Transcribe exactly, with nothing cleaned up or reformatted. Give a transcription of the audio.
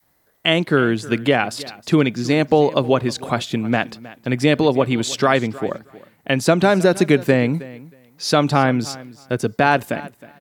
anchors the guest to an example of what his question meant, an example of what he was striving for. And sometimes that's a good thing, sometimes that's a bad thing.